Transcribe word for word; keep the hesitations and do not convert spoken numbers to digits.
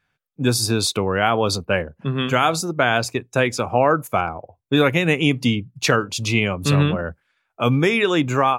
This is his story. I wasn't there. Mm-hmm. Drives to the basket, takes a hard foul. He's like in an empty church gym somewhere. Mm-hmm. Immediately drop